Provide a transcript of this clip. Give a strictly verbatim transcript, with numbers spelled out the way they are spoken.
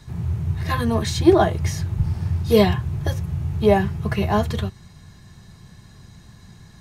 I gotta know what she likes. Yeah, that's, yeah, okay, I'll have to talk.